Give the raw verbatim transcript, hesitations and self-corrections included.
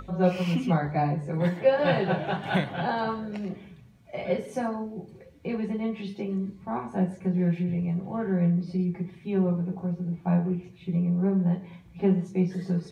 Up with the smart guy, so we're good. um, so it was an interesting process because we were shooting in order, and so you could feel over the course of the five weeks of shooting in Rome that because the space was so